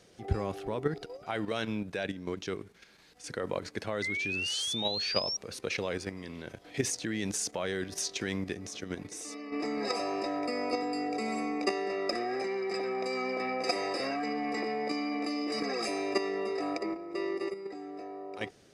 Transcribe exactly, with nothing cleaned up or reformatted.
Peter Roth Robert. I run Daddy Mojo Cigar Box Guitars, which is a small shop specializing in uh, history-inspired stringed instruments. I